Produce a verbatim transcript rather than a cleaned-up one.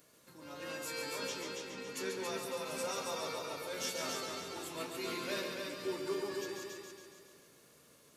Zabava, festa, uz Martini Ben i Kurt Dugović.